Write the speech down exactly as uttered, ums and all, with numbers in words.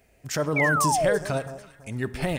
Trevor Lawrence's haircut in your pants.